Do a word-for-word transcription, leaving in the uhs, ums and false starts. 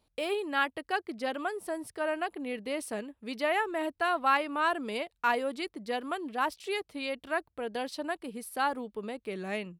एहि नाटकक जर्मन संस्करणक निर्देशन विजया मेहता वाइमारमे आयोजित जर्मन राष्ट्रीय थियेटरक प्रदर्शनक हिस्सा रूपमे कयलनि।